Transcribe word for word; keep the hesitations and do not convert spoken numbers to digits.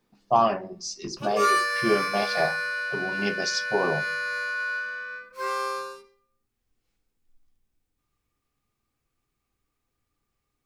Science is made of pure matter that will never spoil.